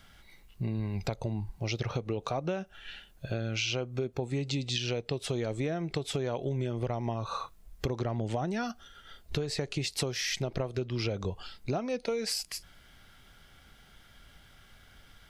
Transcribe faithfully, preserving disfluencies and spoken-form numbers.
taką może trochę blokadę, żeby powiedzieć, że to, co ja wiem, to, co ja umiem w ramach programowania, to jest jakieś coś naprawdę dużego. Dla mnie to jest